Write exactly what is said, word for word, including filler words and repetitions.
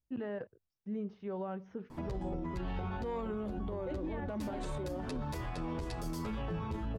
ile linç yiyorlar sırf kilolu olduğu için. Doğru, doğru. Oradan başlıyor.